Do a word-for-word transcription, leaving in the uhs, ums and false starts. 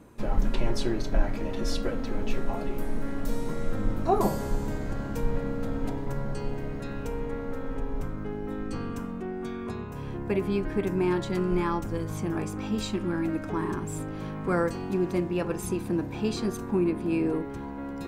The cancer is back and it has spread throughout your body. Oh. But if you could imagine now the Sunrise patient wearing the glass, where you would then be able to see from the patient's point of view